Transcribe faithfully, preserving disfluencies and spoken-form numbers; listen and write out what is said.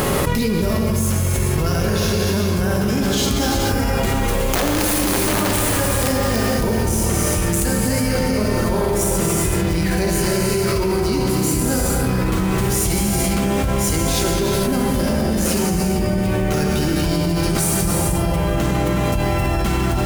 Принес поражена мечта, задает вопросы, и хозяин ходит в страх. Семь, семь шагов нам до земли, по периметру снова.